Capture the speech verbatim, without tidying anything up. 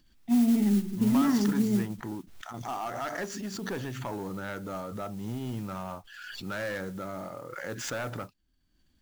É, mas, por exemplo, a, a, a, isso que a gente falou, né, da, da mina, né, da, etcétera,